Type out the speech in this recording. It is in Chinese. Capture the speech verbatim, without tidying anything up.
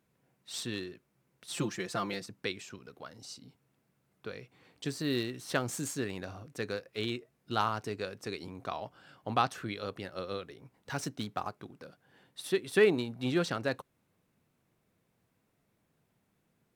是数学上面是倍数的关系。对，就是像四四零的这个 A 拉这个这个音高，我们把它除以二变二二零，它是低八度的，所以所以你你就想在